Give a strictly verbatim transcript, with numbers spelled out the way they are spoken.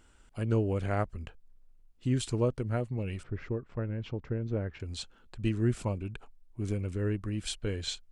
I know what happened. He used to let them have money for short financial transactions to be refunded within a very brief space.